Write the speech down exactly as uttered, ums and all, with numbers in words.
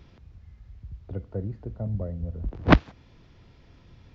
трактористы комбайнеры